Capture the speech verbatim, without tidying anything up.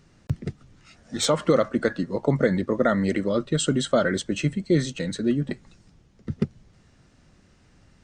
Il software applicativo comprende i programmi rivolti a soddisfare le specifiche esigenze degli utenti.